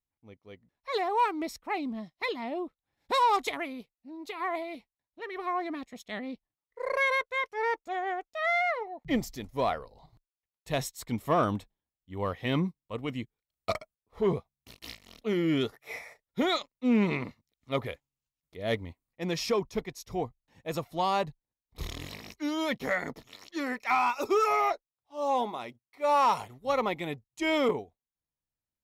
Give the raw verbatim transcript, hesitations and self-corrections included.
Like, like. Hello, I'm Miss Kramer. Hello. Oh, Jerry. Jerry. Let me borrow your mattress, Jerry. Instant viral. Tests confirmed. You are him, but with you. Uh, okay. Gag me. And the show took its tour as a flawed. Oh my God, what am I gonna do?